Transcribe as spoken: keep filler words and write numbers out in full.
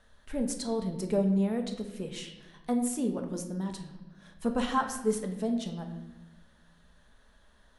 Prince told him to go nearer to the fish and see what was the matter, for perhaps this adventure might...